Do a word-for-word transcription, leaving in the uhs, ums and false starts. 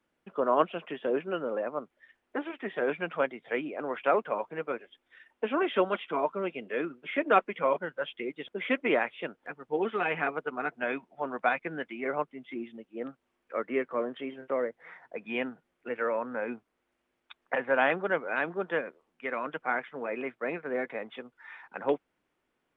It's gone on since two thousand eleven. This is two thousand twenty-three, and we're still talking about it. There's only so much talking we can do. We should not be talking at this stage. There should be action. A proposal I have at the minute now, when we're back in the deer hunting season again, or deer culling season, sorry, again later on now, is that I'm going to I'm going to get on to Parks and Wildlife, bring it to their attention, and hope